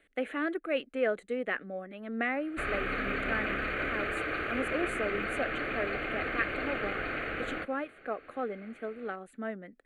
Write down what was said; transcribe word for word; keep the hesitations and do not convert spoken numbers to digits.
They found a great deal to do that morning, and Mary was late in returning to the house, and was also in such a hurry to get back to her work that she quite forgot Colin until the last moment.